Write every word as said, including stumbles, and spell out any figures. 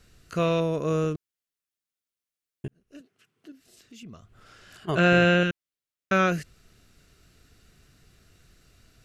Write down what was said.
Tylko e, zima. Okay. E,